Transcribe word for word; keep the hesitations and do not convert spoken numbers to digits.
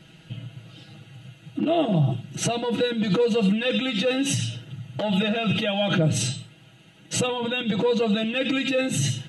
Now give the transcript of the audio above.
No, some of them because of negligence of the healthcare workers. Some of them because of the negligence